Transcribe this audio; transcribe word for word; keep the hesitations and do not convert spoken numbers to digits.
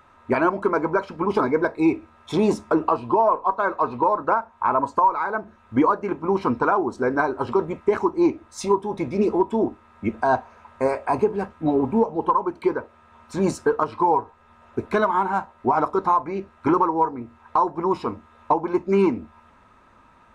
يعني انا ممكن ما اجيبلكش بولوشن، اجيب لك ايه؟ تريز، الاشجار، قطع الاشجار ده على مستوى العالم بيؤدي للبولوشن، تلوث، لان الاشجار دي بتاخد ايه؟ سي او اتنين تديني او اتنين. يبقى اجيب لك موضوع مترابط كده، تريز، الاشجار، اتكلم عنها وعلاقتها بجلوبال وارمنج او بولوشن او بالاثنين.